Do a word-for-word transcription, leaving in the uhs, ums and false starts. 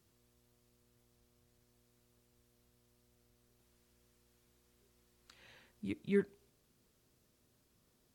You, you're